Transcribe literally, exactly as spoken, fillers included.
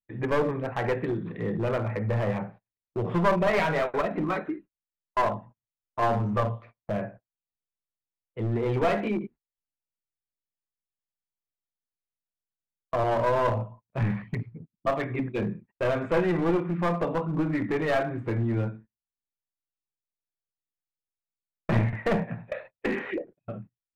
دي برضه من الحاجات ال- اللي انا بحبها يعني. وخصوصا بقى يعني اوقات دلوقتي. اه اه بالظبط. ف- ال- دلوقتي. اه اه اتفق جدا. ده انا مستني بيقولوا في فرق طباخ الجزء التاني يعني مستنيه ده.